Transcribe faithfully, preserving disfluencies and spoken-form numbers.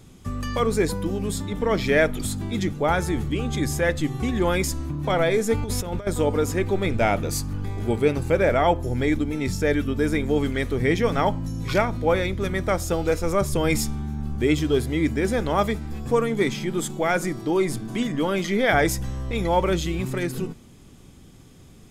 para os estudos e projetos e de quase vinte e sete bilhões para a execução das obras recomendadas. O governo federal, por meio do Ministério do Desenvolvimento Regional, já apoia a implementação dessas ações. Desde dois mil e dezenove, foram investidos quase dois bilhões de reais em obras de infraestrutura